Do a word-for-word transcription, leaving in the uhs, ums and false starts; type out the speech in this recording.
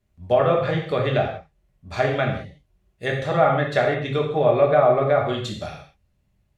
ବଡ଼ ଭାଇ କହିଲା, ଭାଇମାନେ, ଏଥର ଆମେ ଚାରି ଦିଗକୁ ଅଲଗା ଅଲଗା ହୋଇଯିବା।